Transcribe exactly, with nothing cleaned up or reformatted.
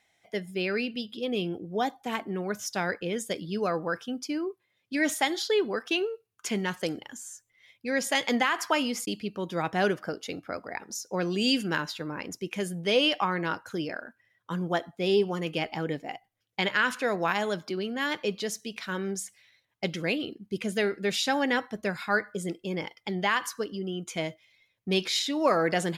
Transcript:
at the very beginning what that North Star is that you are working to, you're essentially working to nothingness. You're assen- and that's why you see people drop out of coaching programs or leave masterminds, because they are not clear on what they want to get out of it. And after a while of doing that, it just becomes a drain because they're they're showing up, but their heart isn't in it. And that's what you need to make sure doesn't